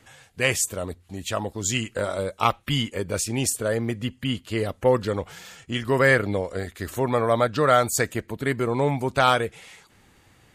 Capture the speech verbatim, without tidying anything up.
destra, diciamo così, eh, A P e da sinistra M D P che appoggiano il governo, eh, che formano la maggioranza e che potrebbero non votare